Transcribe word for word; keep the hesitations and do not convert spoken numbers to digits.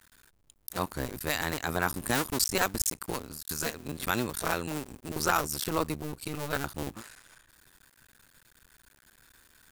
אוקיי, ואני, אבל אנחנו כן אוכלוסייה בסיכון, שזה נשמע לי בכלל מוזר, זה שלא דיברו, כאילו, ואנחנו...